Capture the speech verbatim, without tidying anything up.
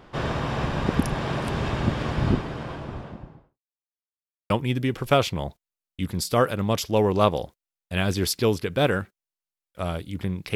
You don't need to be a professional. You can start at a much lower level. And as your skills get better, uh, you can